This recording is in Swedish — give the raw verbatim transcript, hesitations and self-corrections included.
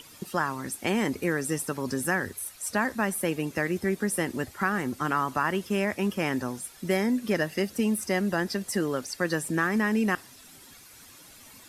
flowers, and irresistible desserts. Start by saving thirty-three percent with Prime on all body care and candles. Then get a fifteen stem bunch of tulips for just nine ninety-nine.